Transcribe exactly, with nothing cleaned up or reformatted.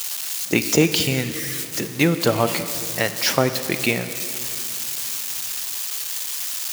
They take in the new dog and try to begin.